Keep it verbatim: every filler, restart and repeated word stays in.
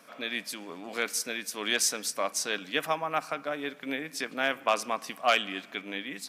Ներից ու ուղերձներից, որ ես եմ ստացել եւ համանախագահ երկրներից եւ նաեւ բազմաթիվ այլ երկրներից,